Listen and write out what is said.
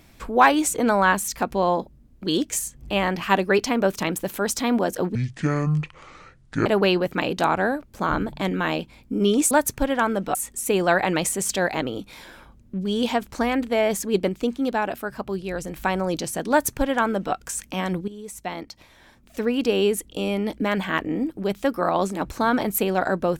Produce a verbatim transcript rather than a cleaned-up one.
twice in the last couple weeks and had a great time both times. The first time was a weekend getaway with my daughter, Plum, and my niece. Let's put it on the books, Sailor, and my sister, Emmy. We have planned this. We had been thinking about it for a couple years and finally just said, let's put it on the books. And we spent three days in Manhattan with the girls. Now, Plum and Sailor are both